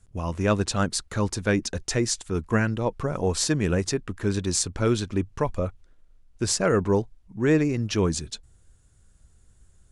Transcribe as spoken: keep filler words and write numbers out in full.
while the other types cultivate a taste for grand opera or simulate it because it is supposedly proper, the cerebral really enjoys it.